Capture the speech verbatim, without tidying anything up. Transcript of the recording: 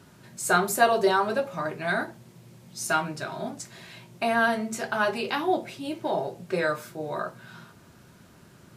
Some settle down with a partner, some don't. And uh, the owl people, therefore,